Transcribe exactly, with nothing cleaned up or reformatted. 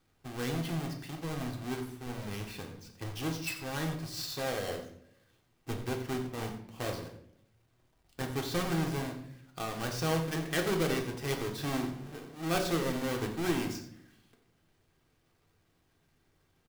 arranging these people in these weird formations and just trying to solve the victory point puzzle. And for some reason, uh, myself and everybody at the table, to lesser or more degrees,